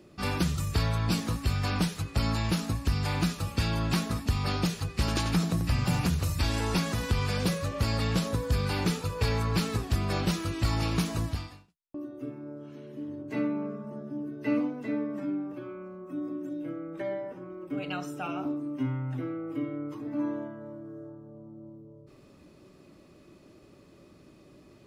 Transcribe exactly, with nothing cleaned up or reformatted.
Wait, now stop.